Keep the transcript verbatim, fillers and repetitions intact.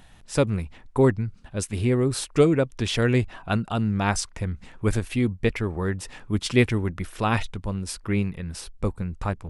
Suddenly, Gordon, as the hero, strode up to Shirley and unmasked him with a few bitter words which later would be flashed upon the screen in a spoken type.